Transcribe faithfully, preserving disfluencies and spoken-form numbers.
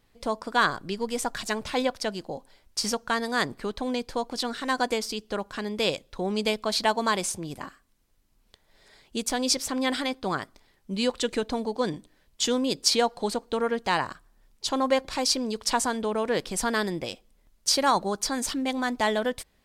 네트워크가 미국에서 가장 탄력적이고 지속 가능한 교통 네트워크 중 하나가 될 수 있도록 하는 데 도움이 될 것이라고 말했습니다. 이천이십삼 년 한 해 동안 뉴욕주 교통국은 주 및 지역 고속도로를 따라 천오백팔십육 차선 도로를 개선하는 데 칠억 오천삼백만 달러를